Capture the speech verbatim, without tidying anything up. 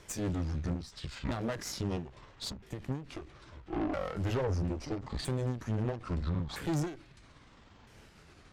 de vous démystifier un maximum cette technique, euh, déjà en vous montrant que ce n'est ni plus ni moins que du frisé.